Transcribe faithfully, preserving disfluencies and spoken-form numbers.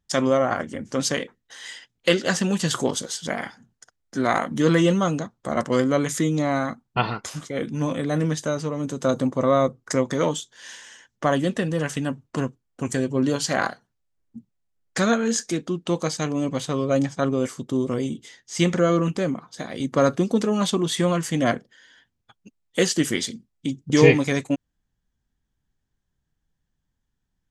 saludar a alguien. Entonces, él hace muchas cosas. O sea, la, yo leí el manga para poder darle fin a... Ajá. Porque no, el anime está solamente hasta la temporada, creo que dos, para yo entender al final, pero, porque de por Dios, o sea, cada vez que tú tocas algo en el pasado, dañas algo del futuro y siempre va a haber un tema. O sea, y para tú encontrar una solución al final es difícil. Y yo Sí. me quedé con